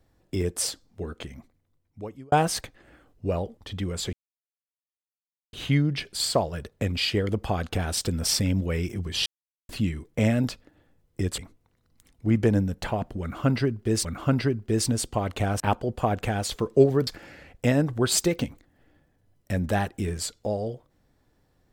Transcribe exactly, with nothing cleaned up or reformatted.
It's working. What, you ask? Well, to do us a huge solid and share the podcast in the same way it was shared with you. And it's we've been in the top one hundred business, one hundred business podcasts, Apple Podcasts for over, and we're sticking. And that is all